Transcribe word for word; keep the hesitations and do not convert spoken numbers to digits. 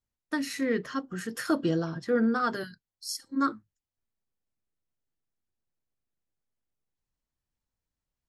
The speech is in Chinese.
但是它不是特别辣，就是辣的香辣。